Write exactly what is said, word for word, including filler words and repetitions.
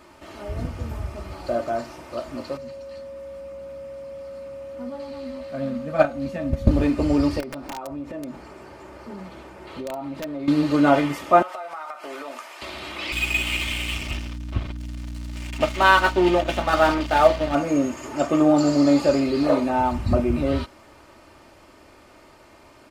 Tataas, motor. Ano, di ba, minsan gusto mo rin tumulong sa ibang tao minsan eh. Hmm. Di ba, minsan eh, yun yung goal natin. Paano tayo makakatulong? Mas makakatulong ka sa maraming tao kung ano eh, natulungan mo muna yung sarili mo eh, na maging health.